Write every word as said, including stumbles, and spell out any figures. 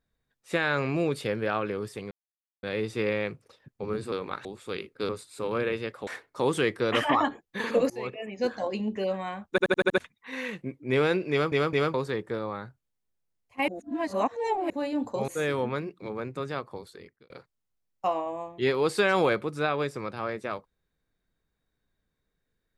像目前比较流行的一些，我们说的嘛口水歌，所谓的一些口口水歌的话，口水歌，你说抖音歌吗？对对对对，你们你们你们你们口水歌吗？台湾手那我也会用口水，对我们我们都叫口水歌。哦，也我虽然我也不知道为什么他会叫。